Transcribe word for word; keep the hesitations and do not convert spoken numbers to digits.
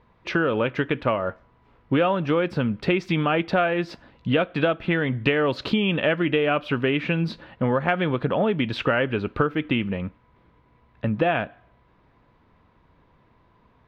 electric guitar. We all enjoyed some tasty Mai Tais, yucked it up hearing Daryl's keen everyday observations, and were having what could only be described as a perfect evening. And that